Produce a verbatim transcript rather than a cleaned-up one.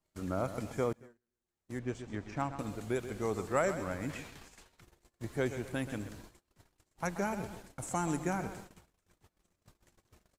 enough until you're just you're chomping at the bit to go to the driving range because you're thinking, I got it. I finally got it.